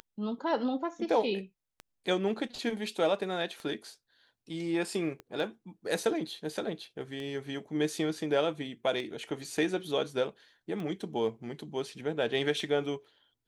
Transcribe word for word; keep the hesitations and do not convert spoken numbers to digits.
Nunca, nunca assisti. Então, eu nunca tinha visto ela, tem na Netflix. E, assim, ela é excelente, excelente. Eu vi, eu vi o comecinho, assim, dela, vi, parei, acho que eu vi seis episódios dela. E é muito boa, muito boa, assim, de verdade. É investigando